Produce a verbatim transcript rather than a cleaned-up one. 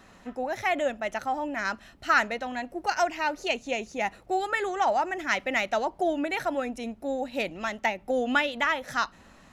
กูก็แค่เดินไปจะเข้าห้องน้ำผ่านไปตรงนั้นกูก็เอาเท้าเขี่ยเขี่ยเขี่ยกูก็ไม่รู้หรอกว่ามันหายไปไหนแต่ว่ากูไม่ได้ขโมยจริงๆกูเห็นมันแต่กูไม่ได้ค่ะ